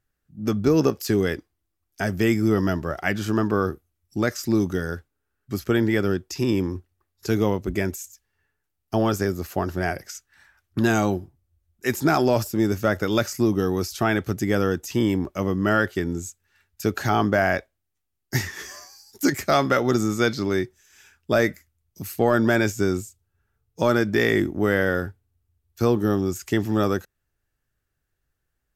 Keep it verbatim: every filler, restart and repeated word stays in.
the build up to it, I vaguely remember. I just remember Lex Luger was putting together a team to go up against, I want to say it was the Foreign Fanatics. Now, it's not lost to me the fact that Lex Luger was trying to put together a team of Americans to combat, to combat what is essentially like foreign menaces on a day where pilgrims came from another country.